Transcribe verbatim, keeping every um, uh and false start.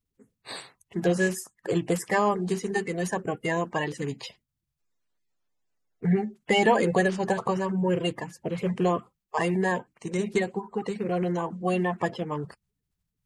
Entonces, el pescado yo siento que no es apropiado para el ceviche. Ujú. Pero encuentras otras cosas muy ricas. Por ejemplo, hay una, si tienes que ir a Cusco, tienes que probar una buena pachamanca.